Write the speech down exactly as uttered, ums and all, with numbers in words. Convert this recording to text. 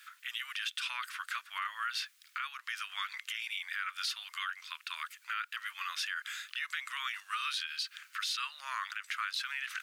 and you would just talk for a couple hours, I would be the one gaining out of this whole garden club talk, not everyone else here. You've been growing roses for so long and have tried so many different